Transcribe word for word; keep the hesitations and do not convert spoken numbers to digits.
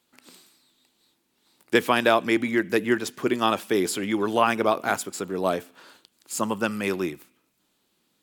They find out maybe you're, that you're just putting on a face or you were lying about aspects of your life. Some of them may leave.